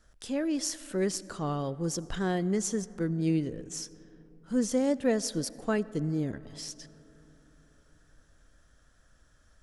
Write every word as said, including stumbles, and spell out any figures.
Carrie's first call was upon Missus Bermudez, whose address was quite the nearest.